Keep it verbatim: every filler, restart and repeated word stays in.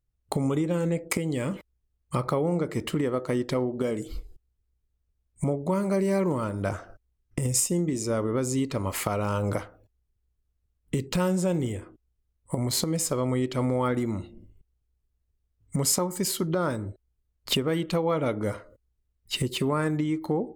Ku muliraane Kenya, akawunga ke tulya bakayita ugali. Mu ggwanga lya Rwanda, ensimbi zaabwe baziyita mafaranga. E Tanzania, omusomesa bamuyita mwalimu. Mu South Sudan, kye bayita walaga, kye kiwandiiko